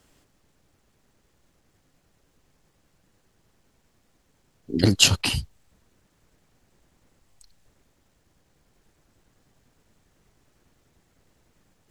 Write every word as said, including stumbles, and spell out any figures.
El choque.